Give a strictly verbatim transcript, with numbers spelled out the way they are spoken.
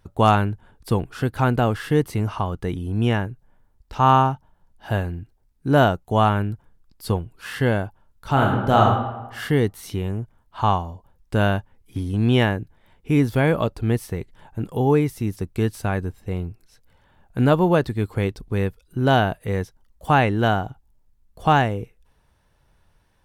官总是看到事情好的一面，他很乐观，总是看到事情好的一面。He is very optimistic and always sees the good side of things. Another word to equate with 乐 is 快乐，快